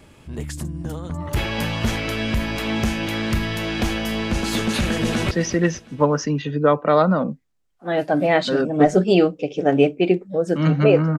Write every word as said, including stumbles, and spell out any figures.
Next to none. Não sei se eles vão assim individual pra lá, não. Não, eu também acho, eu... mas o Rio, que aquilo ali é perigoso, eu tenho uhum. medo.